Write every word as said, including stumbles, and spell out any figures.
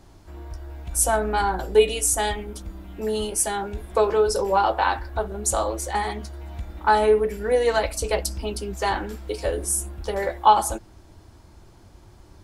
some uh, ladies send me some photos a while back of themselves, and I would really like to get to painting them because they're awesome.